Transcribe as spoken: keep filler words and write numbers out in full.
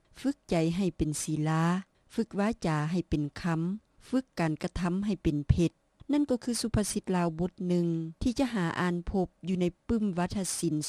ฝึกใจให้เป็นศิลาฝึกวาจาให้เป็นคำฝึกการกระทำให้เป็นเพชรนั่นก็คือสุภาษิตลาวบทหนึ่งที่จะหาอ่านพบอยู่ในปึ้มวัฒนศิลป์